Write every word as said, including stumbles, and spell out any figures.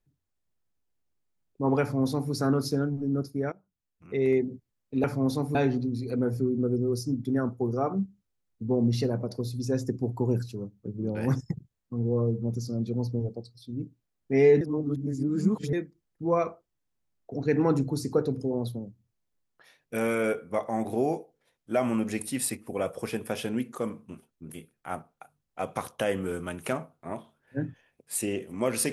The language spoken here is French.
Bon, bref, on s'en fout, c'est un autre, c'est un de notre I A. Hmm. Et là, on s'en fout. Là, je- elle m'avait fait- elle m'avait aussi donné un programme. Bon, Michel n'a pas trop suivi ça, c'était pour courir, tu vois. Elle voulait en Ouais. en gros, augmenter son endurance, mais il n'a pas trop suivi. Mais le, le jour, j'ai- toi, concrètement, du coup, c'est quoi ton programme en ce moment? Euh, bah, en gros, là, mon objectif, c'est que pour la prochaine Fashion Week, comme on est à, à part-time euh, mannequin, hein, Hein. c'est, moi, je sais